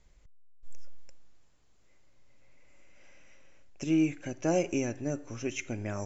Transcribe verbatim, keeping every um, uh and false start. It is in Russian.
три кота и одна кошечка мяу